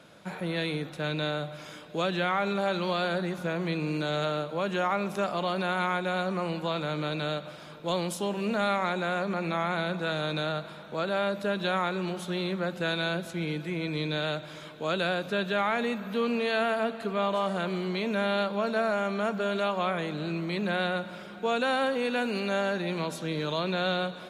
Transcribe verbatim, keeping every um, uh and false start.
أحييتنا واجعلها الوارث منا واجعل ثأرنا على من ظلمنا وانصرنا على من عادانا ولا تجعل مصيبتنا في ديننا ولا تجعل الدنيا أكبر همنا ولا مبلغ علمنا ولا إلى النار مصيرنا